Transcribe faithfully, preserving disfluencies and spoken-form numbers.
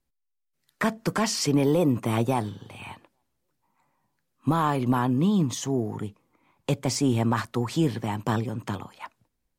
Katto Kassinen lentää jälleen. Maailma on niin suuri, että siihen mahtuu hirveän paljon taloja.